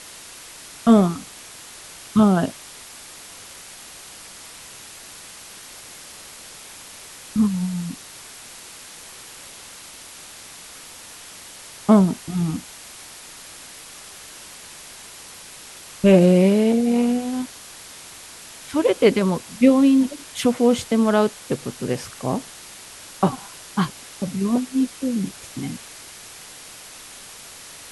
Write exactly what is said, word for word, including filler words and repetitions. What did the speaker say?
うん。はい。うんうん。うんうん。へえ。それってでも、病院で処方してもらうってことですか？あ、あ、病院に行くんですね。